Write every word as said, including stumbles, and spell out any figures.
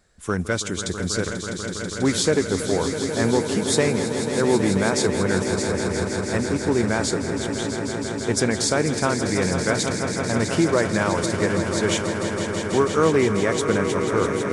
for investors to consider. We've said it before, and we'll keep saying it, there will be massive winners this day, and equally massive losers. It's an exciting time to be an investor, and the key right now is to get in position. We're early in the exponential curve.